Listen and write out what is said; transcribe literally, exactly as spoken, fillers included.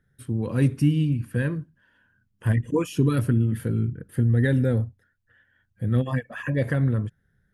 واي تي، فاهم؟ هيخشوا بقى في ال- في ال- في المجال ده، ان هو هيبقى حاجه كامله.